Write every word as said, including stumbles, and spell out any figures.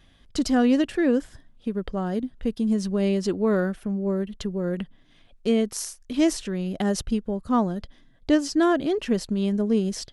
"To tell you the truth," he replied, picking his way, as it were, from word to word, "its history, as people call it, does not interest me in the least.